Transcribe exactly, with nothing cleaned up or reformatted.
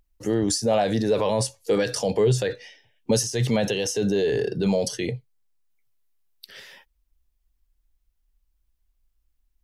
peu aussi dans la vie, les apparences peuvent être trompeuses. Fait que moi, c'est ça qui m'intéressait de, de montrer.